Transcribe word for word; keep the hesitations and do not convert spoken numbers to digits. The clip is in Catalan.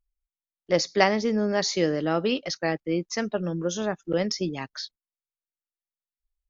Les planes d'inundació de l'Obi es caracteritzen per nombrosos afluents i llacs.